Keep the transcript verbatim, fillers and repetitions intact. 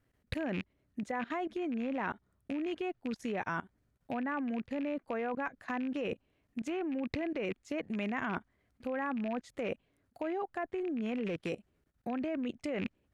ᱢᱩᱴᱷᱟᱹᱱ ᱡᱟᱦᱟᱸᱭ ᱜᱮ ᱧᱮᱞᱟ ᱩᱱᱤᱜᱮ ᱠᱩᱥᱤᱭᱟᱜᱼᱟ᱾ ᱚᱱᱟ ᱢᱩᱴᱷᱟᱹᱱᱮ ᱠᱚᱭᱚᱜᱟᱜ ᱠᱷᱟᱱ ᱜᱮ ᱡᱮ ᱢᱩᱴᱷᱟᱹᱱ ᱨᱮ ᱪᱮᱫ ᱢᱮᱱᱟᱜᱼᱟ ᱛᱷᱚᱲᱟ ᱢᱚᱸᱡᱽ ᱛᱮ ᱠᱚᱭᱚᱜ ᱠᱟᱛᱮᱧ ᱧᱮᱞ ᱞᱮᱜᱮ᱾ ᱚᱸᱰᱮ ᱢᱤᱫᱴᱟᱹᱝ